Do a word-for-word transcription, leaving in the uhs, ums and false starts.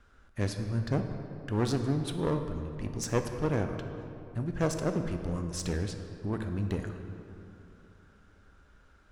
As we went up, doors of rooms were opened and people's heads put out, and we passed other people on the stairs who were coming down.